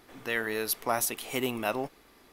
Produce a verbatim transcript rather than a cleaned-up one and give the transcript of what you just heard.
there is plastic hitting metal.